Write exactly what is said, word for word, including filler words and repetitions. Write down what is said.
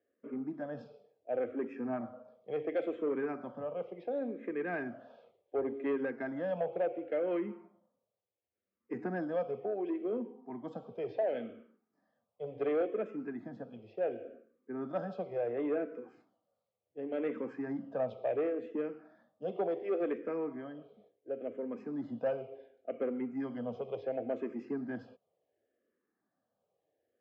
Lo que invitan es a reflexionar, en este caso sobre datos, pero a reflexionar en general, porque la calidad democrática hoy está en el debate público por cosas que ustedes saben, entre otras inteligencia artificial, pero detrás de eso que hay, hay datos, y hay manejos, y hay transparencia, y hay cometidos del Estado que hoy la transformación digital ha permitido que nosotros seamos más eficientes